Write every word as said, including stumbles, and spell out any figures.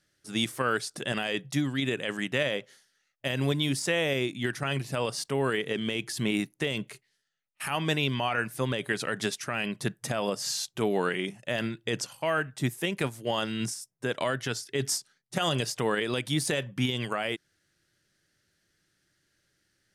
the first, and I do read it every day. And when you say you're trying to tell a story, it makes me think, how many modern filmmakers are just trying to tell a story? And it's hard to think of ones that are just, it's telling a story. Like you said, being right.